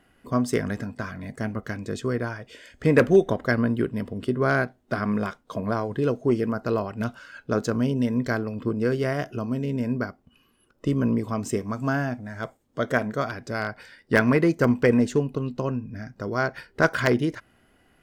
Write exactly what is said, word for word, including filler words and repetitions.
ความเสี่ยงอะไรต่างๆเนี่ยการประกันจะช่วยได้เพียงแต่ผู้ประกอบการมันหยุดเนี่ยผมคิดว่าตามหลักของเราที่เราคุยกันมาตลอดเนาะเราจะไม่เน้นการลงทุนเยอะแยะเราไม่ได้เน้นแบบที่มันมีความเสี่ยงมากๆนะครับประกันก็อาจจะยังไม่ได้จำเป็นในช่วงต้นๆนะแต่ว่าถ้าใครที่